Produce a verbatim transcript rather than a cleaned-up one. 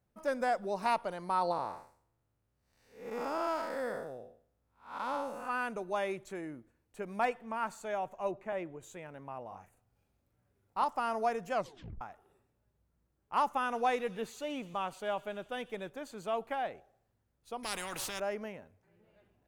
something that will happen in my life. I'll find a way to, to make myself okay with sin in my life. I'll find a way to justify it. I'll find a way to deceive myself into thinking that this is okay. Somebody ought to say amen.